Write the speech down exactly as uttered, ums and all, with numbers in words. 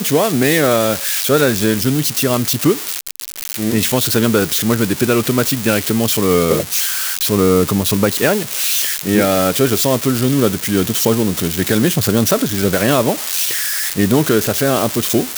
tu vois, mais euh, tu vois là j'ai le genou qui tire un petit peu. Mmh. Et je pense que ça vient bah, parce que moi je mets des pédales automatiques directement sur le sur le comment sur le bike erg. Et euh, tu vois, je sens un peu le genou là depuis deux trois jours, donc euh, je vais calmer. Je pense que ça vient de ça parce que j'avais rien avant. Et donc euh, ça fait un, un peu trop.